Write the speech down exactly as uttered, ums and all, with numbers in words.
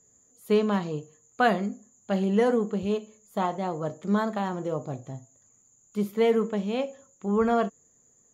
same आहे, पण पहिलं रूप हे साध्या वर्तमान काळामध्ये वापरतात, तिसरे रूप हे पूर्ण